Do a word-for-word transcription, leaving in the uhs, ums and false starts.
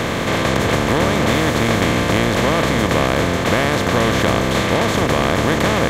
Growing Gear T V is brought to you by Bass Pro Shops, also by Ricotta.